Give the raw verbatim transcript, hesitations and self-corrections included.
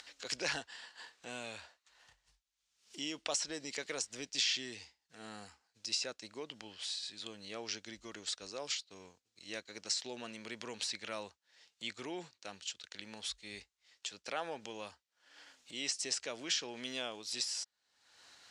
когда э, и последний как раз две тысячи десятый год был в сезоне, я уже Григорию сказал, что я когда сломанным ребром сыграл игру, там что-то Климовский, что-то травма была, и из ЦСКА вышел, у меня вот здесь